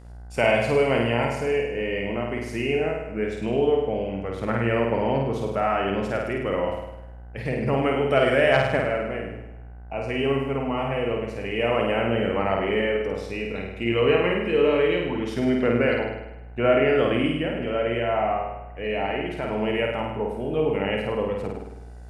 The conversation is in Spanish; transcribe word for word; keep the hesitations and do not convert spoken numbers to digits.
O sea, eso de bañarse eh, en una piscina, desnudo, con personas que yo no conozco, eso está, yo no sé a ti, pero eh, no me gusta la idea realmente. Así que yo prefiero más eh, lo que sería bañarme en el mar abierto, así, tranquilo. Obviamente yo lo haría porque yo soy muy pendejo. Yo lo haría en la orilla, yo lo haría eh, ahí, o sea, no me iría tan profundo porque nadie sabe lo que se